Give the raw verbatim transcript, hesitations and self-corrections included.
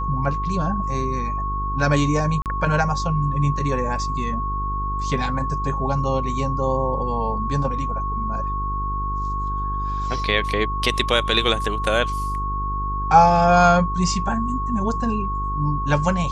un mal clima, eh, la mayoría de mis panoramas son en interiores, así que generalmente estoy jugando, leyendo o viendo películas con mi madre. Ok, ok. ¿Qué tipo de películas te gusta ver? Uh, principalmente me gustan las buenas